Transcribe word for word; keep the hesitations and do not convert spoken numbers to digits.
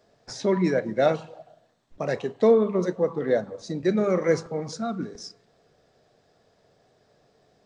solidaridad para que todos los ecuatorianos, sintiéndonos responsables